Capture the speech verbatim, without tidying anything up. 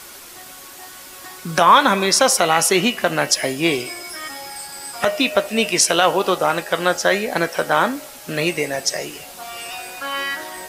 दान हमेशा सलाह से ही करना चाहिए। पति पत्नी की सलाह हो तो दान करना चाहिए, अन्यथा दान नहीं देना चाहिए।